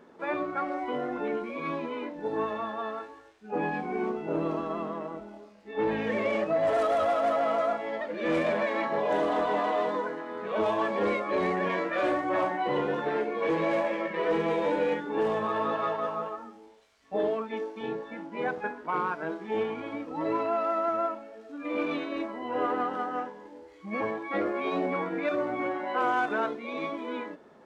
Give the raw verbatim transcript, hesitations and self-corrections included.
Fare Ligua, Ligua, multe vino per buttare Ligua.